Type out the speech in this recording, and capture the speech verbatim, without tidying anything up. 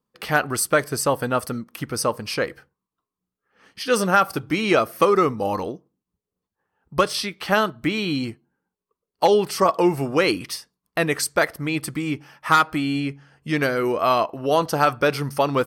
can't respect herself enough to keep herself in shape. She doesn't have to be a photo model, but she can't be ultra overweight and expect me to be happy, you know, uh, want to have bedroom fun with